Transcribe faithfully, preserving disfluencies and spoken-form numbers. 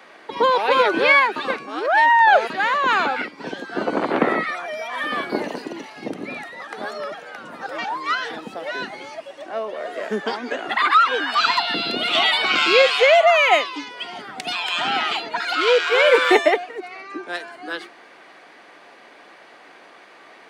Pull, pull, yes! Good job! Oh, Lord, yeah, calm down. You did it! You did it! That, that's